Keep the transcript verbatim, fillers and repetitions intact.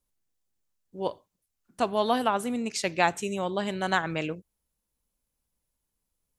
و... طب والله العظيم انك شجعتيني والله ان انا اعمله.